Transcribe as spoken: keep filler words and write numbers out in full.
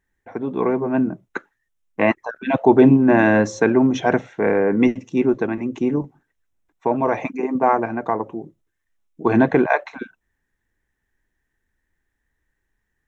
الحدود قريبة منك. يعني انت بينك وبين آه، السلوم مش عارف آه، مية كيلو تمانين كيلو، فهم رايحين جايين بقى على هناك على طول. وهناك الأكل.